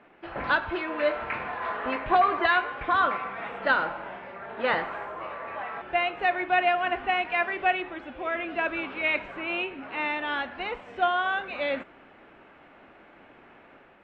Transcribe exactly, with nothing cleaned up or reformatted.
Up here with the Podunk Punk stuff. Yes. Thanks, everybody. I want to thank everybody for supporting W G X C. And uh, this song is